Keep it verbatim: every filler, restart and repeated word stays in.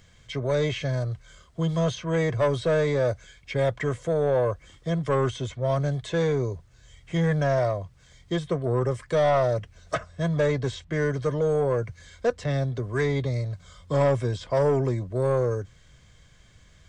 situation, we must read Hosea chapter four and verses one and two. Here now is the word of God, and may the Spirit of the Lord attend the reading of his holy word.